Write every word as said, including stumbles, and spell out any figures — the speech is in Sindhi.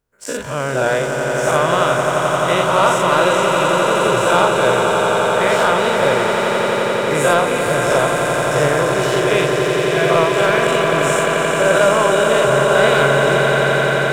二来sama e asal zaber e amir izabi kasa dervişi e bakar